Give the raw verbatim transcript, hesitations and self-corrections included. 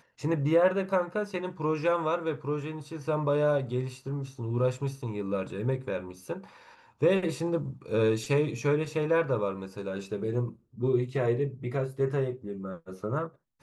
Şimdi bir yerde kanka senin projen var ve projen için sen bayağı geliştirmişsin, uğraşmışsın, yıllarca emek vermişsin. Ve şimdi e, şey şöyle şeyler de var mesela, işte benim bu hikayede birkaç detay ekleyeyim ben sana.